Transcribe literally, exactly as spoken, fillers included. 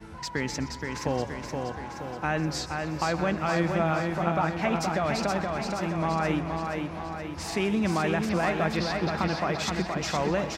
Experience and experience for, for, and and I went over about a K to go. I started feeling my, my feeling in my left leg. I just was kind of like, I just couldn't control it.